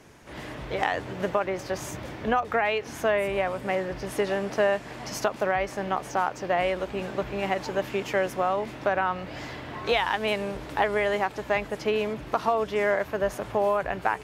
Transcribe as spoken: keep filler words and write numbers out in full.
Yeah, the body's just not great, so yeah, we've made the decision to, to stop the race and not start today, looking looking ahead to the future as well. But um, yeah, I mean, I really have to thank the team, the whole Giro, for the support and backing